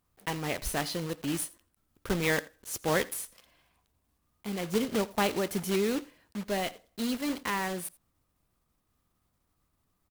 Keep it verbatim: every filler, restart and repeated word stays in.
and my obsession with these premier sports. And I didn't know quite what to do, but even as